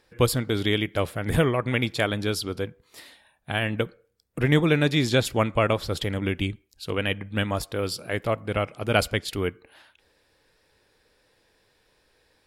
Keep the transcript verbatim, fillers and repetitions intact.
percent is really tough, and there are a lot many challenges with it. And renewable energy is just one part of sustainability. So when I did my master's, I thought there are other aspects to it.